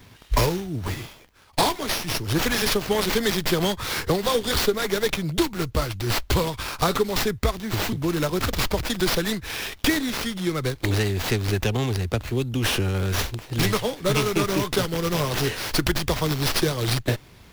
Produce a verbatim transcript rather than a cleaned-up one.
Oh oui. Oh, moi je suis chaud, j'ai fait les échauffements, j'ai fait mes étirements et on va ouvrir ce mag avec une double page de sport, à commencer par du football et la retraite sportive de Salim. Qualifie Guillaume Abel. Vous avez fait vos étirements, vous n'avez pas pris votre douche. Euh... Non, non, non, non, non, non, clairement, non, non, alors, ce petit parfum de vestiaire, j'y